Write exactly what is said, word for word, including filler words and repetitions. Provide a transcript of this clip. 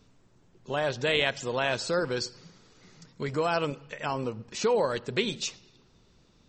last day after the last service, we go out on, on the shore at the beach.